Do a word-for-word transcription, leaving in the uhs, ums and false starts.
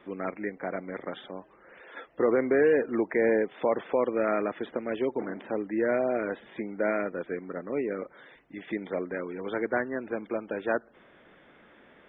donar-li encara més ressò. Però ben bé, el que fort fort de la festa major comença el dia cinc de desembre, no? I, i fins al deu. Llavors aquest any ens hem plantejat